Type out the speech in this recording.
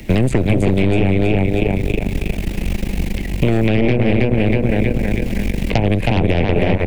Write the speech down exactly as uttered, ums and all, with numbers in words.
หนังสือหนังสือนี้รู้ไหมเรื่องนั้นเรื่องนั้นเรื่องนั้นกลายเป็นข่าวใหญ่ไปแล้ว